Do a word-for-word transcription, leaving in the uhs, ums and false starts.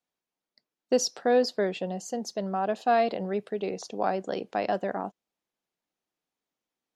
This prose version has since been modified and reproduced widely by other authors.